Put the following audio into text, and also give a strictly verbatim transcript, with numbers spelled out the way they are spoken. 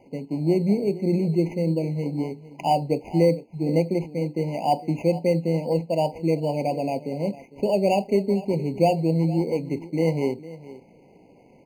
क्योंकि ये भी एक रिलीजियस सिंबल है। ये आप जब स्लेब जो नेकलेस पहनते हैं, आप टी शर्ट पहनते हैं, उस पर आप स्लेब वगैरह बनाते हैं, तो अगर आप कहते हैं कि हिजाब जो है ये एक डिस्प्ले है,